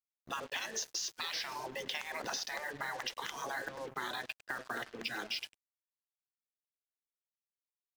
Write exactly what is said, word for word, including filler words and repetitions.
The Pitts Special became the standard by which all other aerobatic aircraft were judged.